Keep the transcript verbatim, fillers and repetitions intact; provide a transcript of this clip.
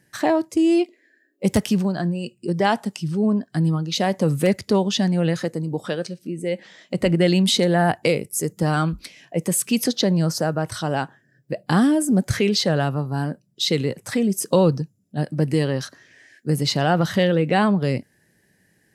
אחרי אותי את הכיוון, אני יודעת את הכיוון, אני מרגישה את הוקטור שאני הולכת, אני בוחרת לפי זה את הגדלים של העץ, את, ה, את הסקיצות שאני עושה בהתחלה, ואז מתחיל שלב אבל, של להתחיל לצעוד בדרך, וזה שלב אחר לגמרי,